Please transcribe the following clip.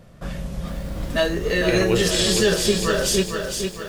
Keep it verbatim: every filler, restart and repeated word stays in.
No, uh, just, just a secret, secret, secret.